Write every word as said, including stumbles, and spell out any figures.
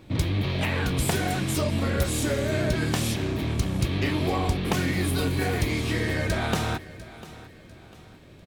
And sends a message. It won't please the naked eye.